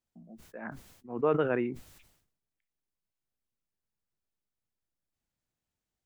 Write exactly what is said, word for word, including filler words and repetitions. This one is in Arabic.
وبتاع. الموضوع ده غريب.